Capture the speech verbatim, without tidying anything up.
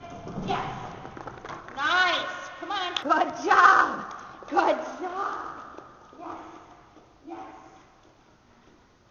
Yes. Nice. Come on. Good job. Good job.